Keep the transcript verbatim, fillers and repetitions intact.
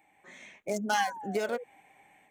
Es más, yo re